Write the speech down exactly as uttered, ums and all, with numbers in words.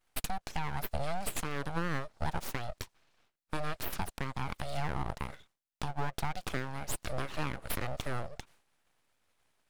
took care of the inside wall, little Frank. The next his brother, a year older. They wore dirty collars, and their hair was uncombed.